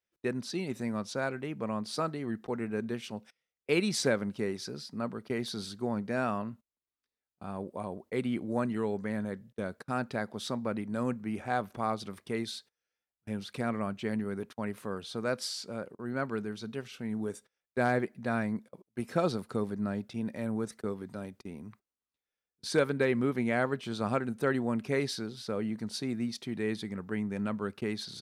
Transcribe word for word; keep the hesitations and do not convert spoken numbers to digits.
didn't see anything on Saturday, but on Sunday reported an additional eighty-seven cases. Number of cases is going down. Uh, a eighty-one-year-old man had uh, contact with somebody known to be have a positive case and was counted on January the twenty-first. So that's, uh, remember, there's a difference between with die, dying because of COVID nineteen and with COVID nineteen. Seven-day moving average is one hundred thirty-one cases, so you can see these two days are going to bring the number of cases